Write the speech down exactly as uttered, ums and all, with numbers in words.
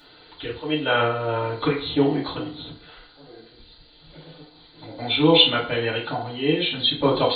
qui est le premier de la collection Uchronie. Bonjour, je m'appelle Eric Henriet, je ne suis pas auteur